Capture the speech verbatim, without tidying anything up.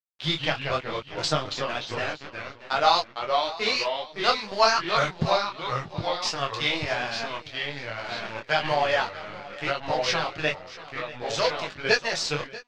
Guy Carcotte, au Centre national. Alors, alors, et nomme-moi un point, un point qui s'en vient euh, vers Montréal. Okay, Pont Champlain. Nous autres, qui devenaient ça.